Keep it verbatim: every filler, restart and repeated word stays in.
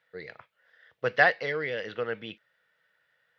area. But that area is going to be